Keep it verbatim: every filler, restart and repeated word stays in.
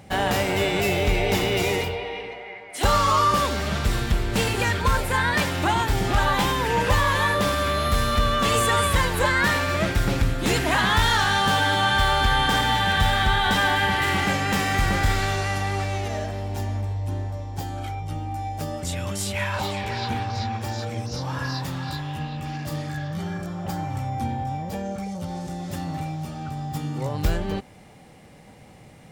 我们